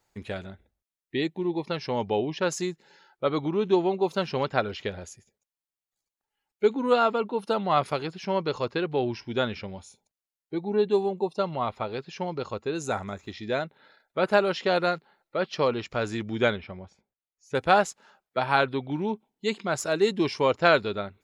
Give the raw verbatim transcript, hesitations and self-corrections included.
کردن. به یک گروه گفتن شما باهوش هستید و به گروه دوم گفتن شما تلاشگر هستید. به گروه اول گفتن موفقیت شما به خاطر باهوش بودن شماست. به گروه دوم گفتن موفقیت شما به خاطر زحمت کشیدن و تلاش کردن و چالش پذیر بودن شماست. سپس به هر دو گروه یک مسئله دشوارتر دادن